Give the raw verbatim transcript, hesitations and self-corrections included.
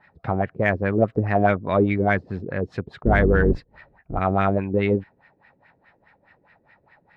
podcast. I'd love to have all you guys as, as subscribers. Um, and they